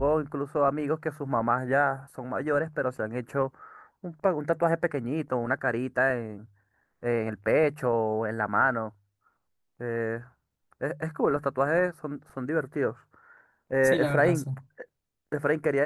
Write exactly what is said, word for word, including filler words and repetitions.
Tengo incluso amigos que sus mamás ya son mayores, pero se han hecho un, pa- un tatuaje pequeñito, una carita en, en el pecho o en la mano. Eh, es, es cool, los tatuajes son, son divertidos. Eh, Sí, la verdad, Efraín, sí. Efraín, quería